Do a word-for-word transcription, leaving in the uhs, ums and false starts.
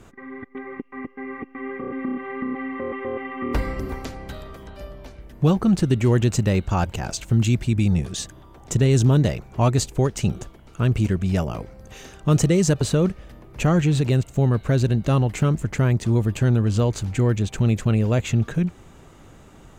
Welcome to the Georgia Today podcast from G P B News. Today is Monday, August fourteenth. I'm Peter Biello. On today's episode, charges against former President Donald Trump for trying to overturn the results of Georgia's twenty twenty election could